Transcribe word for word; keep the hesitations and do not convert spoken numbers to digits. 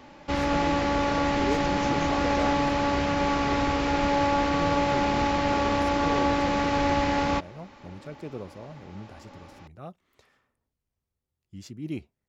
너무 짧게 들어서 오늘 다시 들었습니다. 이십일 위